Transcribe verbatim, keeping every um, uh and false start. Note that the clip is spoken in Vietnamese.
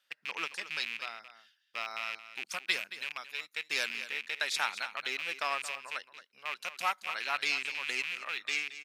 nỗ lực hết mình và và cũng phát triển, nhưng mà cái cái tiền cái cái tài sản á, nó đến với con xong nó lại nó lại thất thoát, nó lại ra đi, xong nó đến nó lại đi.